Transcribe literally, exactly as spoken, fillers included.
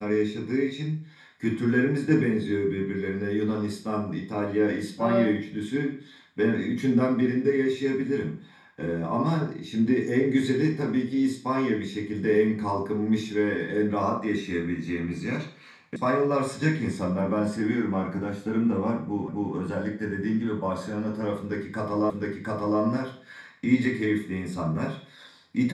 yaşadığı için kültürlerimiz de benziyor birbirlerine. Yunanistan, İtalya, İspanya Evet. üçlüsü. Ben üçünden birinde yaşayabilirim. Ee, ama şimdi en güzeli tabii ki İspanya, bir şekilde en kalkınmış ve en rahat yaşayabileceğimiz yer. İspanyollar sıcak insanlar. Ben seviyorum. Arkadaşlarım da var. Bu, bu özellikle dediğim gibi Barcelona tarafındaki Katalandaki Katalanlar iyice keyifli insanlar.